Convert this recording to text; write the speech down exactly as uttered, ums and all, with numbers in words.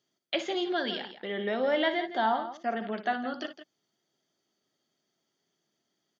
Ese mismo día, pero luego del atentado, se reportaron otros